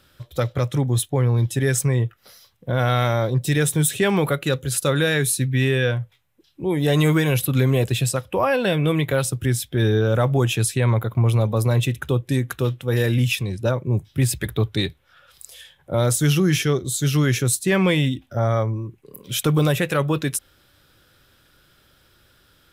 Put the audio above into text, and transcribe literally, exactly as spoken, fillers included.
так про трубы вспомнил интересный, э, интересную схему, как я представляю себе... Ну, я не уверен, что для меня это сейчас актуально, но мне кажется, в принципе, рабочая схема, как можно обозначить, кто ты, кто твоя личность, да, ну, в принципе, кто ты. Э, свяжу еще, свяжу еще с темой, э, чтобы начать работать